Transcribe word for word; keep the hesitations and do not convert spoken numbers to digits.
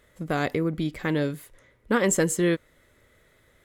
that it would be kind of not insensitive,